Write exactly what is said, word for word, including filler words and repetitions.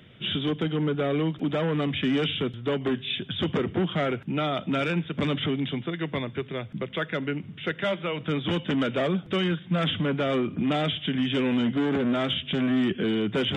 Przy złotego medalu udało nam się jeszcze zdobyć superpuchar. Na, na ręce pana przewodniczącego, pana Piotra Barczaka, bym przekazał ten złoty medal. To jest nasz medal, nasz, czyli Zielonej Góry, nasz, czyli y, też